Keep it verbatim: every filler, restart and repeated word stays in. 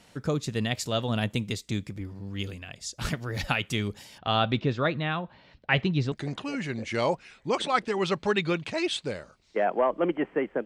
coach at the next level, and I think this dude could be really nice. I, really, I do, uh, because right now, I think he's... Conclusion, Joe. Looks like there was a pretty good case there. Yeah, well, let me just say something.